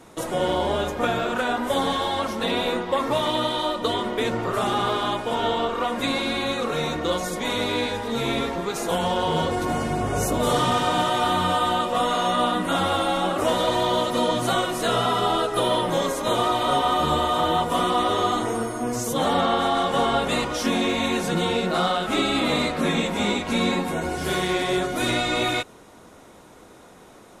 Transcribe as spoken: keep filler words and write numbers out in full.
Господь переможний походом під прапором віри до світлих висот. Слава народу завзятому, слава, слава вітчизні на віки віків.